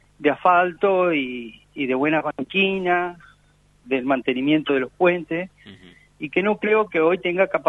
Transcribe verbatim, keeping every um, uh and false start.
de asfalto y, y de buenas banquinas, del mantenimiento de los puentes, uh-huh. y que no creo que hoy tenga capacidad